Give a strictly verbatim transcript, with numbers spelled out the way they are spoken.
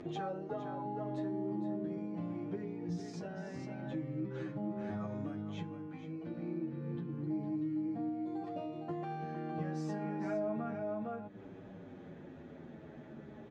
Alone to be beside you, how much you mean to me. Yes, and how much